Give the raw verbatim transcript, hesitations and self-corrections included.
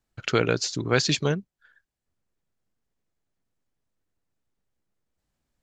aktuell als du. Weißt du, ich mein?